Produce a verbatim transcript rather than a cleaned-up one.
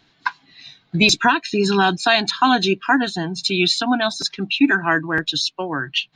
These proxies allowed Scientology partisans to use someone else's computer hardware to sporge.